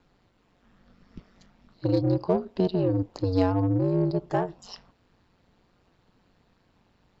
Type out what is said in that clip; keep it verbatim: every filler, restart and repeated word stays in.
Ледниковый период, я умею летать.